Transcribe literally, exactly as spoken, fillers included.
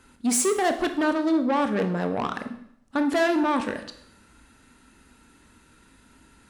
You see that I put not a little water in my wine. I'm very moderate.